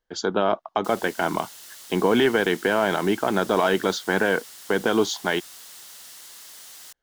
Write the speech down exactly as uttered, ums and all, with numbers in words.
seda aga tegema ning Oliver ei pea enam iga nädal haiglas verevedelust näitama.